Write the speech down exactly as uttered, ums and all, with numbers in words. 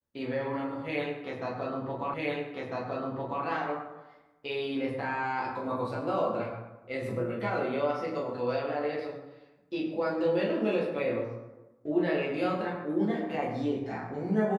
y veo una mujer que está actuando un poco, mujer que está actuando un poco raro y le está como acosando a otra en el supermercado. Y yo así como que voy a hablar de eso. Y cuando menos me lo espero, una le dio a otra una galleta, una